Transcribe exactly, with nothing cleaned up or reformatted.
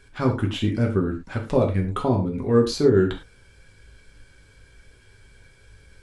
How could she ever have thought him common or absurd?